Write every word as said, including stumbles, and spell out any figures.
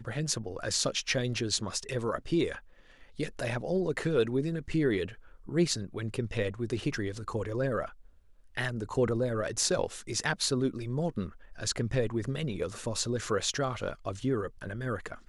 incomprehensible as such changes must ever appear, yet they have all occurred within a period recent when compared with the history of the Cordillera, and the Cordillera itself is absolutely modern as compared with many of the fossiliferous strata of Europe and America.